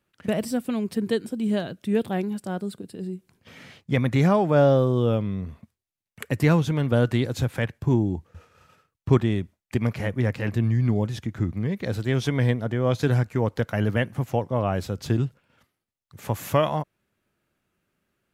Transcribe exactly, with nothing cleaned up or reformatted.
Hvad er det så for nogle tendenser, de her dyre drenge har startet, skulle jeg til at sige? Jamen, det har jo været... Øhm, at det har jo simpelthen været det at tage fat på, på det, det, man kan, vil jeg kalde det nye nordiske køkken, ikke? Altså, det er jo simpelthen... Og det er jo også det, der har gjort det relevant for folk at rejse til. For før